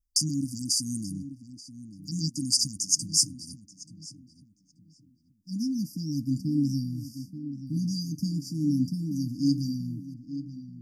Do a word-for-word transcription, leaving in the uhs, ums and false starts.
motivation and connecting his chances to somebody. I don't feel like in terms of media attention, in terms of ego,